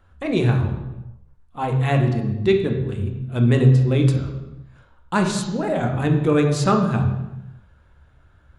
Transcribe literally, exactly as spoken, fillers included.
Anyhow, I added indignantly a minute later, I swear I'm going somehow.